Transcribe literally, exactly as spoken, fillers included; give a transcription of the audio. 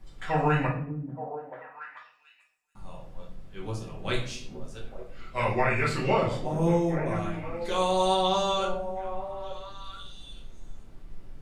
Karima. Oh, well, it wasn't a white sheet, was it? Uh, why, yes it was. Oh my God.